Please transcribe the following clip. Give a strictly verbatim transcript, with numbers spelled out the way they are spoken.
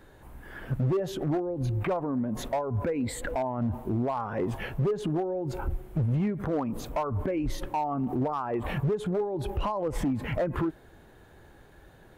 This world's governments are based on lies. This world's viewpoints are based on lies. This world's policies and